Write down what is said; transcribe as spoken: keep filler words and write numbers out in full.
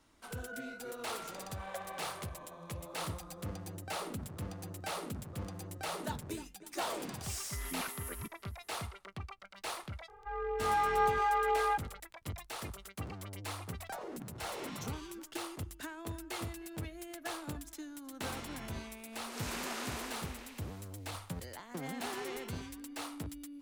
The beat goes on. The beat goes. Drums keep pounding rhythms to the brain. La, la, la, la.